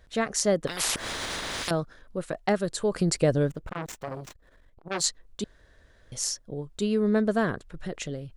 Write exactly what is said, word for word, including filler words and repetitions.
Jack said that they were forever talking together of the past days. It was, do you this, or do you remember that, perpetually.